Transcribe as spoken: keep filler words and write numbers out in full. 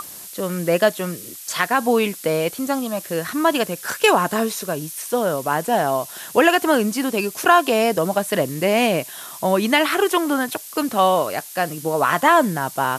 좀 내가 좀 작아 보일 때 팀장님의 그 한마디가 되게 크게 와닿을 수가 있어요. 맞아요. 원래 같으면 은지도 되게 쿨하게 넘어갔을 앤데 어, 이날 하루 정도는 조금 더 약간 뭐가 와닿았나 봐.